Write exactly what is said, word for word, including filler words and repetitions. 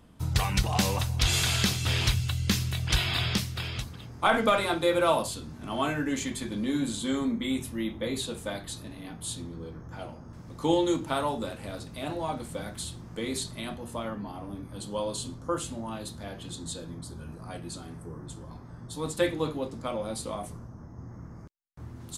Hi everybody, I'm David Ellison, and I want to introduce you to the new Zoom B three Bass Effects and Amp Simulator pedal. A cool new pedal that has analog effects, bass amplifier modeling, as well as some personalized patches and settings that I designed for it as well. So let's take a look at what the pedal has to offer.